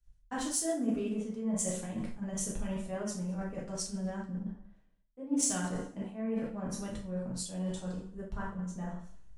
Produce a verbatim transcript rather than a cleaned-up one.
I should certainly be able to do this, said Frank, unless the pony fails me or I get lost in the mountain. Then he started, and Harry at once went to work on Stone and Toddy with a pipe in his mouth.